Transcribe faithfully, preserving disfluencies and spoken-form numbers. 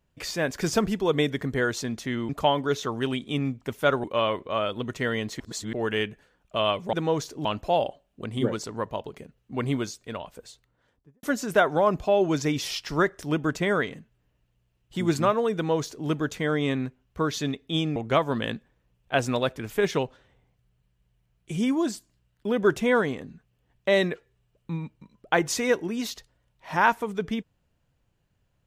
Makes sense, because some people have made the comparison to Congress or really in the federal uh, uh, libertarians who supported uh, the most Ron Paul when he right. was a Republican, when he was in office. The difference is that Ron Paul was a strict libertarian. He mm-hmm. was not only the most libertarian person in government as an elected official, he was libertarian. And I'd say at least half of the people